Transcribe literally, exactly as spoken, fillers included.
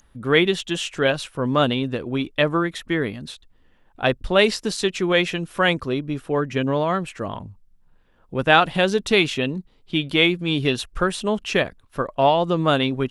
greatest distress for money that we ever experienced, I placed the situation frankly before General Armstrong. Without hesitation, he gave me his personal check for all the money which